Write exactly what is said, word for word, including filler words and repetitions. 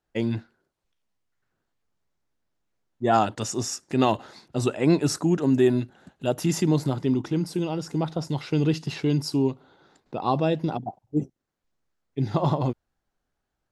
Eng. Ja, das ist genau. Also, eng ist gut, um den Latissimus, nachdem du Klimmzüge und alles gemacht hast, noch schön richtig schön zu bearbeiten, aber genau.